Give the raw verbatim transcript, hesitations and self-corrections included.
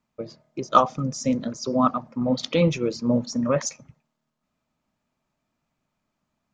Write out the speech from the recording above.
is often seen as one of the most dangerous moves in wrestling.